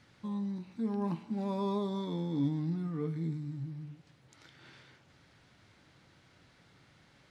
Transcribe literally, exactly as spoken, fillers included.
الرحمن الرحيم